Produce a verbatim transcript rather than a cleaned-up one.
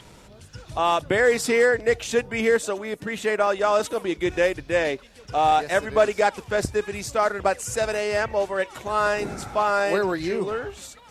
Uh, Barry's here. Nick should be here, so we appreciate all y'all. It's going to be a good day today. Uh, yes, everybody got the festivities started about seven a.m. over at Klein's Fine Where were you? Jewelers.